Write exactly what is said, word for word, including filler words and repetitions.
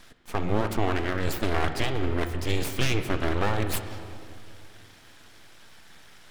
From war-torn areas, there are genuine refugees fleeing for their lives.